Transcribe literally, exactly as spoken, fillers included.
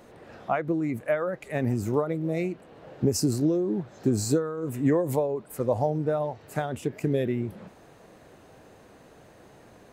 I believe Eric and his running mate, Missus Liu, deserve your vote for the Holmdel Township Committee